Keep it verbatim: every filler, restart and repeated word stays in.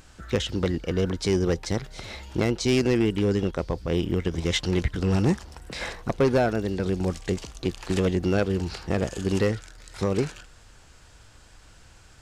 Notification bell enable ചെയ്ത് വെച്ചാൽ ഞാൻ ചെയ്യുന്ന വീഡിയോ നിങ്ങൾക്ക് അപ്പോൾ നോട്ടിഫിക്കേഷൻ ലഭിക്കുന്നതാണ്. അപ്പോൾ ഇതാണ് ഇതിൻ്റെ റിമോട്ട് കിറ്റിൽ വരുന്ന ഇതിൻ്റെ സോറി